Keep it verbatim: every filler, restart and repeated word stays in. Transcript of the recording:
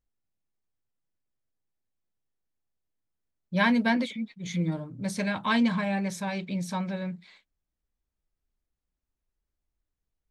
Yani ben de şöyle düşünüyorum. Mesela aynı hayale sahip insanların